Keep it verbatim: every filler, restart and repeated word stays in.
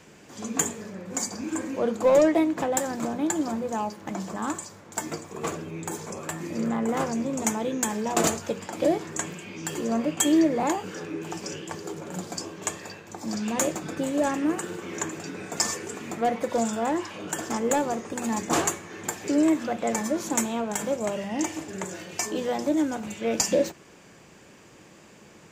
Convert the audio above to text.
ஒரு golden colour வந்தோடனே நீங்கள் வந்து இதை ஆஃப் பண்ணிக்கலாம். நல்லா வந்து இந்த மாதிரி நல்லா வறுத்துட்டு இது வந்து தீயில இந்த மாதிரி தீயாமல் வறுத்துக்கோங்க. நல்லா வறுத்திங்கன்னா தான் பீனட் பட்டர் வந்து செமையாக வந்து வரும். இது வந்து நம்ம ப்ரெட்டு